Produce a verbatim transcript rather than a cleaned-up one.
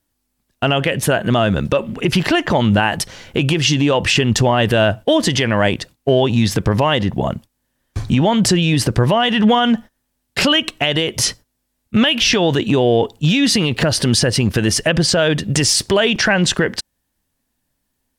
And I'll get to that in a moment. But if you click on that, it gives you the option to either auto-generate or use the provided one. You want to use the provided one, click Edit. Make sure that you're using a custom setting for this episode. Display transcript.